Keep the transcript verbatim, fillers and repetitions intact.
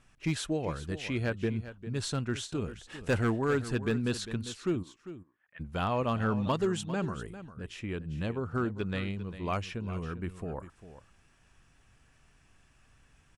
She swore that she had been misunderstood, that her words had been misconstrued, and vowed on her mother's memory that she had never heard the name of Lacheneur before.